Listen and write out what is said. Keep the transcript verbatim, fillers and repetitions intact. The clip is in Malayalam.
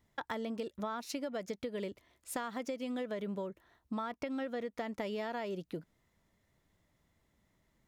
അല്ലെങ്കിൽ വാർഷിക ബജറ്റുകളിൽ സാഹചര്യങ്ങൾ വരുമ്പോൾ മാറ്റങ്ങൾ വരുത്താൻ തയ്യാറായിരിക്കുക.